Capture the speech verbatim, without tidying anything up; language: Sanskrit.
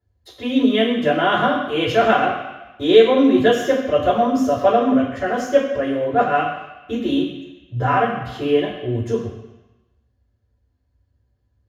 स्टीनियन् जनाः एषः एवं विधस्य प्रथमं सफलं रक्षणस्य प्रयोगः इति दार्ढ्येन ऊचुः।